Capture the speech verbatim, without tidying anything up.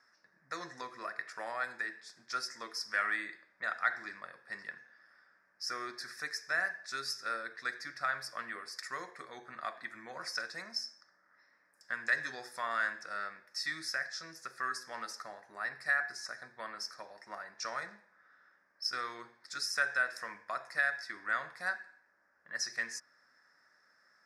don't look like a drawing, they just looks very yeah, ugly in my opinion. So to fix that, just uh, click two times on your stroke to open up even more settings. And then you will find um, two sections. The first one is called line cap, the second one is called line join. So just set that from butt cap to round cap. And as you can see,